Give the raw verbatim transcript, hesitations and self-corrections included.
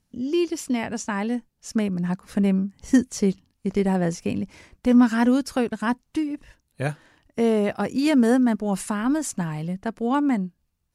lille snært af sneglesmag, man har kunne fornemme hidtil i det, der har været skændeligt. Den var ret udtrykt, ret dyb. Ja. Øh, og i og med, at man bruger farmet snegle, der bruger man